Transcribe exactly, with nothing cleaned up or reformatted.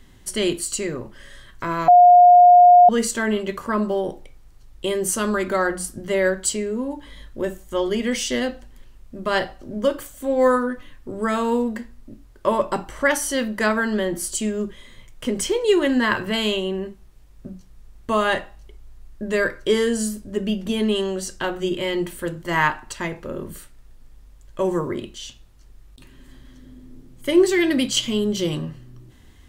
States too. Uh, probably starting to crumble in some regards there too with the leadership, but look for rogue, oh, oppressive governments to continue in that vein, but there is the beginnings of the end for that type of overreach. Things are going to be changing.